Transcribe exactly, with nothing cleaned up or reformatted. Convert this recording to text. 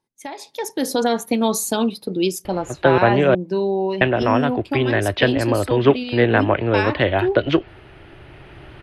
Você acha que as pessoas elas têm noção de tudo isso que elas Từ và như ở fazem, do em đã nói là e o cục que eu pin này mais là chân em penso mở thông dụng nên sobre là o mọi người có thể, à, impacto tận dụng.